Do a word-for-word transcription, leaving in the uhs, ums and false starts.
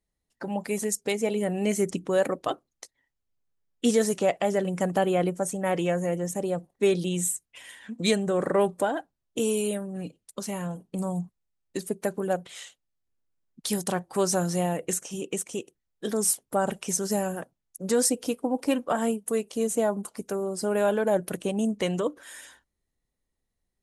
como que se especializan en ese tipo de ropa. Y yo sé que a ella le encantaría, le fascinaría, o sea, ella estaría feliz viendo ropa. em, o sea, no, espectacular. ¿Qué otra cosa? O sea, es que, es que los parques, o sea, yo sé que como que, ay, puede que sea un poquito sobrevalorado el parque de Nintendo,